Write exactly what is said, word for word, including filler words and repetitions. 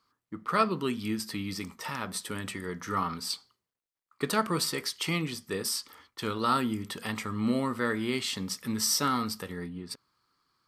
You're probably used to using tabs to enter your drums. Guitar Pro six changes this to allow you to enter more variations in the sounds that you're using.